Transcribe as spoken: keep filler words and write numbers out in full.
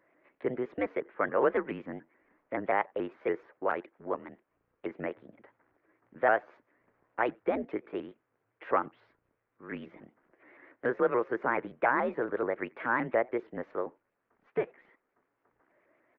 can dismiss it for no other reason than that a cis white woman is making it. Thus, identity trumps reason. This liberal society dies a little every time that dismissal sticks.